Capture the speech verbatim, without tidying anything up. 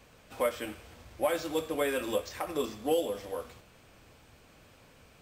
Question, why does it look the way that it looks? How do those rollers work?